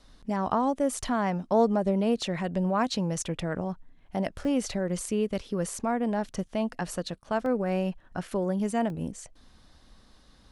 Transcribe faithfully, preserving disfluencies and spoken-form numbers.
Now all this time, Old Mother Nature had been watching Mister Turtle, and it pleased her to see that he was smart enough to think of such a clever way of fooling his enemies.